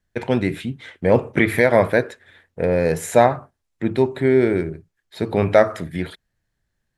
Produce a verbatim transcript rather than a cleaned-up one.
être un défi, mais on préfère en fait euh, ça plutôt que ce contact virtuel.